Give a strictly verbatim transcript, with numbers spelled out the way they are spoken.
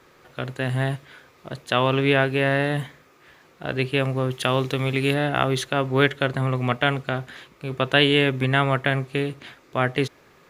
करते हैं। और चावल भी आ गया है, देखिए हमको चावल तो मिल गया है। अब इसका वेट करते हैं हम लोग मटन का, क्योंकि पता ही है बिना मटन के पार्टी